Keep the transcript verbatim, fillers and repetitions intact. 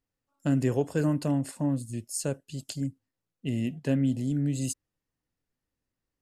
Un des représentants en France du tsapiky est Damily, musicien.